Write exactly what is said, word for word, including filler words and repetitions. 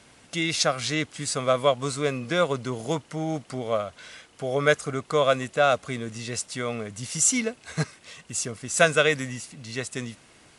qui est chargé, plus on va avoir besoin d'heures de repos pour, pour remettre le corps en état après une digestion difficile. Et si on fait sans arrêt de digestion